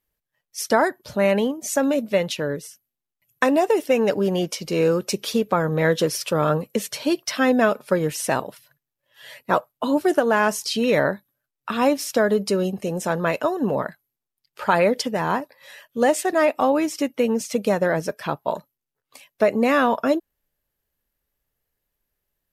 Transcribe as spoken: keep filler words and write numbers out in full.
Start planning some adventures. Another thing that we need to do to keep our marriages strong is take time out for yourself. Now, over the last year, I've started doing things on my own more. Prior to that, Les and I always did things together as a couple. But now I'm